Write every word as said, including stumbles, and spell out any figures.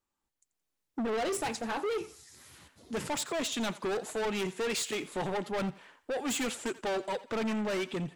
No worries, thanks for having me. The first question I've got for you, very straightforward one. What was your football upbringing like, and